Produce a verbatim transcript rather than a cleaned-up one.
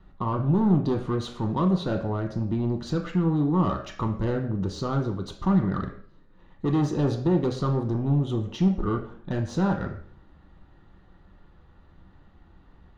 Our Moon differs from other satellites in being exceptionally large compared with the size of its primary. It is as big as some of the moons of Jupiter and Saturn.